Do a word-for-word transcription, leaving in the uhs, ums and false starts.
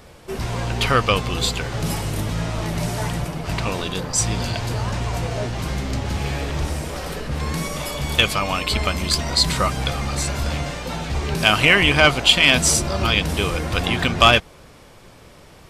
A turbo booster. I totally didn't see that. If I want to keep on using this truck, though, that's the thing. Now here you have a chance, I'm not going to do it, but you can buy